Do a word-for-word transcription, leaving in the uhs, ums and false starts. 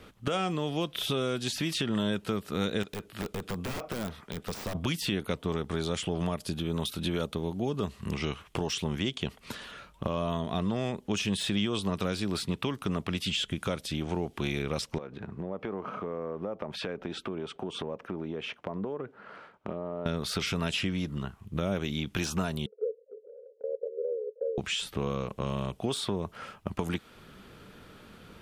Да, ну вот действительно, это, это, это дата, это событие, которое произошло в марте девяносто девятого года, уже в прошлом веке, оно очень серьезно отразилось не только на политической карте Европы и раскладе. Ну, во-первых, да, там вся эта история с Косово открыла ящик Пандоры, совершенно очевидно, да, и признание общества Косово повлекло